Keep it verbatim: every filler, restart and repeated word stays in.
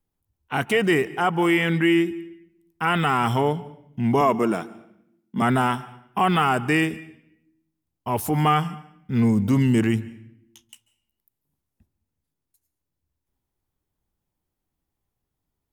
Akịdị abụghị nri a na-ahụ mgbe ọbụla, mana ọ na-adị ọfụma n'udu mmiri.